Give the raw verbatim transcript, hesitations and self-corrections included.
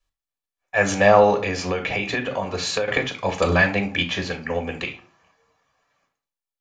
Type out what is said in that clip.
Asnelles is located on the circuit of the landing beaches in Normandy.